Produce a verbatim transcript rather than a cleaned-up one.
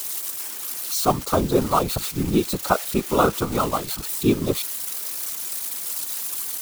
Sometimes in life you need to cut people out of your life, even if